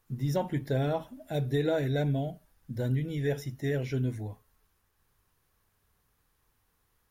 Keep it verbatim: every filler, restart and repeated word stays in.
Dix ans plus tard, Abdellah est l'amant d'un universitaire genevois.